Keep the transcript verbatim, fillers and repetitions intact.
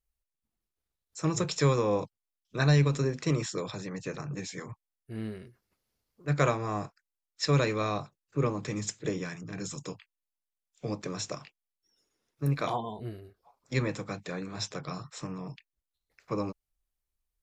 その時ちょうど習い事でテニスを始めてたんですよ。うん。だからまあ、将来はプロのテニスプレイヤーになるぞと思ってました。何かああ、うん。夢とかってありましたかその子供。